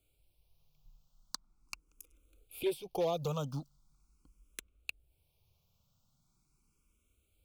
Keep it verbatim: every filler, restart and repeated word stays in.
Fesu koa dona ju.